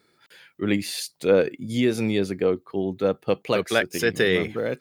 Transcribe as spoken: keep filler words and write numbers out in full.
released uh, years and years ago called uh, Perplexity. Perplexity. Remember it?